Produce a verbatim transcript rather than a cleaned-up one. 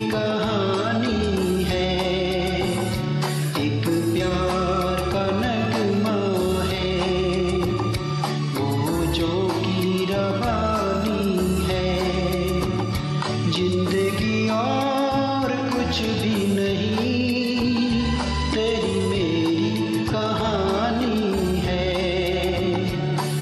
कहानी है, एक प्यार का नगमा है, वो जो की रवानी है। जिंदगी और कुछ भी नहीं, तेरी मेरी कहानी है।